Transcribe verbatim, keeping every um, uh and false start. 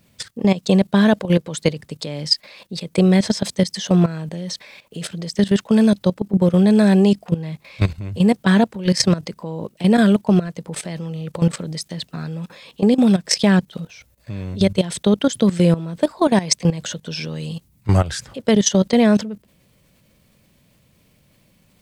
Ναι, και είναι πάρα πολύ υποστηρικτικές, γιατί μέσα σε αυτές τις ομάδες οι φροντιστές βρίσκουν έναν τόπο που μπορούν να ανήκουν. Mm-hmm. Είναι πάρα πολύ σημαντικό. Ένα άλλο κομμάτι που φέρνουν λοιπόν οι φροντιστές πάνω είναι η μοναξιά τους. Mm-hmm. Γιατί αυτό τους το βίωμα δεν χωράει στην έξω τους ζωή. Μάλιστα. Οι περισσότεροι άνθρωποι